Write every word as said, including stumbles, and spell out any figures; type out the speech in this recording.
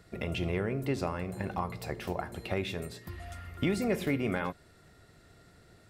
engineering, design, and architectural applications. Using a three D mouse,